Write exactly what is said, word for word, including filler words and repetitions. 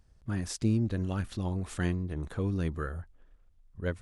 My esteemed and lifelong friend and co-laborer, Rev